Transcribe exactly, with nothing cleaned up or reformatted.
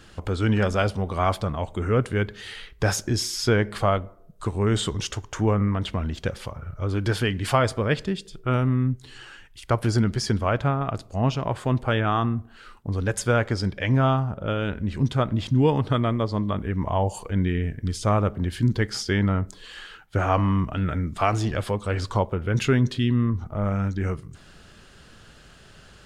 persönlicher Seismograph dann auch gehört wird. Das ist äh, qua Größe und Strukturen manchmal nicht der Fall. Also deswegen, die Frage ist berechtigt. Ähm, ich glaube, wir sind ein bisschen weiter als Branche auch vor ein paar Jahren. Unsere Netzwerke sind enger, äh, nicht, unter, nicht nur untereinander, sondern eben auch in die, in die Startup, in die Fintech-Szene. Wir haben ein, ein wahnsinnig erfolgreiches Corporate Venturing-Team, äh, die